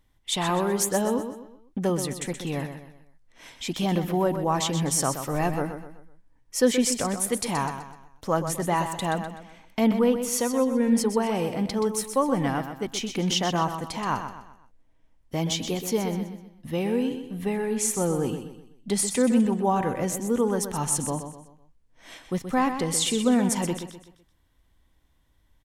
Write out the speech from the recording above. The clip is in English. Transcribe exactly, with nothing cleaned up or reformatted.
Showers, though, those are trickier. She can't avoid washing herself forever. So she starts the tap, plugs the bathtub, and waits several rooms away until it's full enough that she can shut off the tap. Then she gets in, very, very slowly, disturbing the water as little as possible. With practice, she learns how to